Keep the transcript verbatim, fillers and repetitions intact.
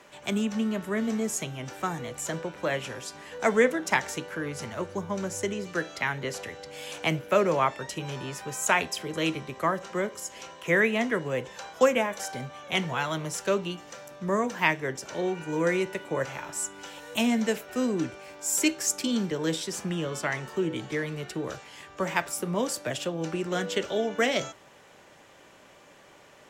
An evening of reminiscing and fun at Simple Pleasures, a river taxi cruise in Oklahoma City's Bricktown district, and photo opportunities with sites related to Garth Brooks, Carrie Underwood, Hoyt Axton, and while in Muskogee, Merle Haggard's Old Glory at the Courthouse. And the food. sixteen delicious meals are included during the tour. Perhaps the most special will be lunch at Ole Red.